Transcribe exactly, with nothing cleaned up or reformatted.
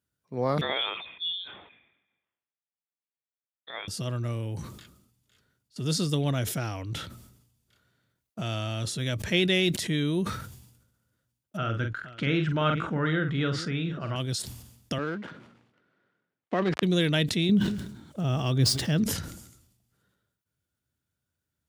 Wow. So I don't know. So this is the one I found. Uh, so we got Payday two, uh, the Gauge Mod Courier D L C on August third. Farming Simulator nineteen, uh, August tenth.